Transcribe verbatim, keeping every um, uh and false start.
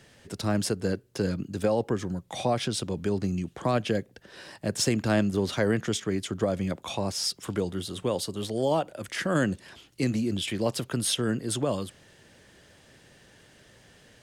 At the time said that um, developers were more cautious about building new project. At the same time, those higher interest rates were driving up costs for builders as well. So there's a lot of churn in the industry, lots of concern as well.